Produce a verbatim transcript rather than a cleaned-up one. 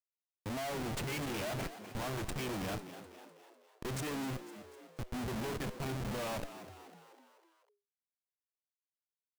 Mauritania, Mauritania, it's in, in the book of uh,